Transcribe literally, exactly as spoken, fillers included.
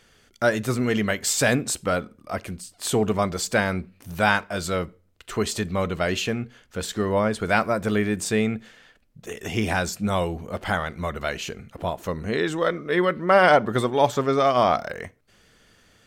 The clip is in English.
Uh, it doesn't really make sense, but I can sort of understand that as a twisted motivation for Screw Eyes. Without that deleted scene, he has no apparent motivation, apart from he's went, he went mad because of loss of his eye.